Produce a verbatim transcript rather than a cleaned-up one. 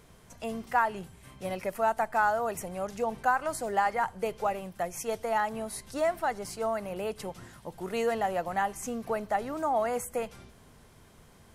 en Cali, y en el que fue atacado el señor John Carlos Olaya, de cuarenta y siete años, quien falleció en el hecho ocurrido en la Diagonal cincuenta y uno Oeste